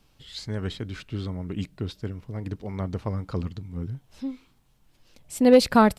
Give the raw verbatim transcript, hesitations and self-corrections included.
Sine beşe düştüğü zaman böyle ilk gösterim falan gidip onlarda falan kalırdım böyle. Sine beş kart